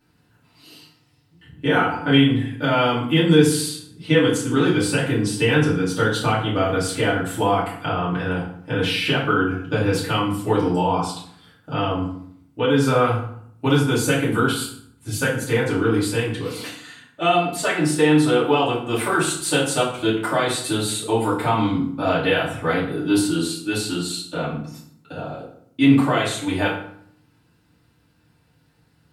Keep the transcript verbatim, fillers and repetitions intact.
Yeah, I mean, um, in this hymn, it's really the second stanza that starts talking about a scattered flock um, and a and a shepherd that has come for the lost. Um, what is uh what is the second verse, the second stanza really saying to us? Um, second stanza, well, the, the first sets up that Christ has overcome uh, death, right? This is this is um, uh, in Christ we have